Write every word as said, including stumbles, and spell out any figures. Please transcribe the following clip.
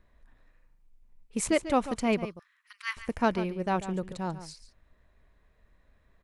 He slipped off the table and left the cuddy without a look at us.